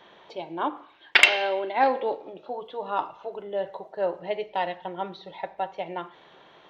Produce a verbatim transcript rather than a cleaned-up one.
تاعنا. آه ونعاودوا نفوتوها فوق الكوكاو بهذه الطريقه، نغمسوا الحبه تاعنا